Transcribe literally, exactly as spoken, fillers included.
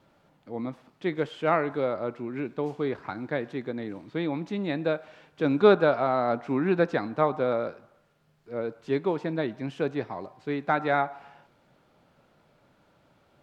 我们这个十二个呃主日都会涵盖这个内容，所以我们今年的整个的呃主日的讲道的呃结构现在已经设计好了，所以大家